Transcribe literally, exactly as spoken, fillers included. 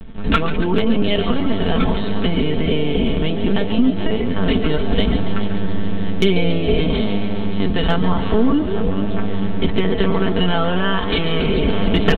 Octubre, miércoles, cerramos eh, de veintiuno a quince a veintidós a treinta. Eh, entrenamos a full. Este año tenemos una entrenadora eh,